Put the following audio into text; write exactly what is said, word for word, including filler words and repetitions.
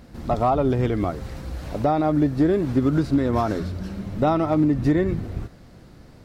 dhaqaale la heli maayo haddaan amni jirin dib u dhis ma imaanayso haddaanu amni jirin